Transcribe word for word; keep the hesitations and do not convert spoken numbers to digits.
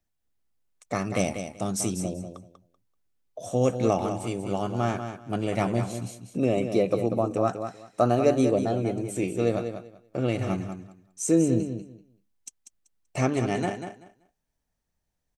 กลางแดดตอนสี่โมงโคตรร้อนฟิลร้อนมากมันเลยทำให้ผมเหนื่อยเกียจกับฟุตบอลแต่ว่าตอนนั้นก็ดีกว่านั่งเรียนหนังสือก็เลยแบบก็เลยทำซึ่งทำอย่างนั้นนะ